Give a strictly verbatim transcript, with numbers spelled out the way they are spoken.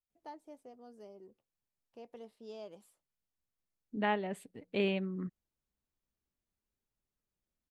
¿Qué tal si hacemos del qué prefieres? Dallas. em,